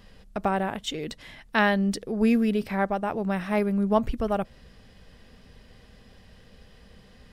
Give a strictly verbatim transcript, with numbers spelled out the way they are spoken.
a bad attitude. And we really care about that when we're hiring. We want people that are